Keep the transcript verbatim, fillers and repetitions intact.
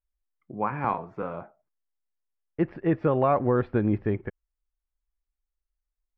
Wowza. It's it's a lot worse than you think.